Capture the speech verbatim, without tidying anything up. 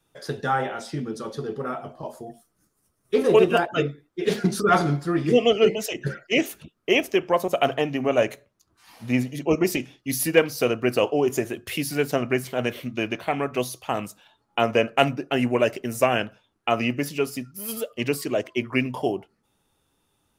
to die as humans until they put out a potful. If they well, did that like, in two thousand three, no, no, no, no. If if they brought out an ending where like these, well, basically you see them celebrate, or oh, it's a pieces of celebration, and then the, the camera just pans, and then and and you were like in Zion, and you basically just see you just see like a green code.